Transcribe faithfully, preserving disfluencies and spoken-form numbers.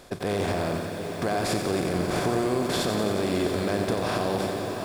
They have drastically improved some of the mental health